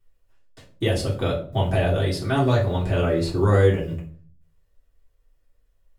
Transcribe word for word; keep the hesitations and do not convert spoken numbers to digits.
Yeah, so I've got one pair that I use for mountain bike and one pair that I use for road, and